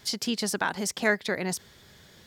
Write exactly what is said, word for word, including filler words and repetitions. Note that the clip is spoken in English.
to teach us about his character and his